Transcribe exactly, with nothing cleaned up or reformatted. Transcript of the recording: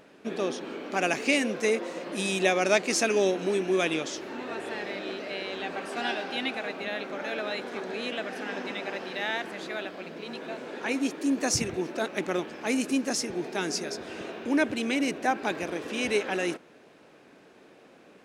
Para la gente y la verdad que es algo muy, muy valioso. ¿Cómo va a ser? El, eh, ¿La persona lo tiene que retirar, el correo lo va a distribuir, la persona lo tiene que retirar, se lleva a la policlínica? Hay distintas circunstancias, ay, perdón, hay distintas circunstancias. Una primera etapa que refiere a la distribución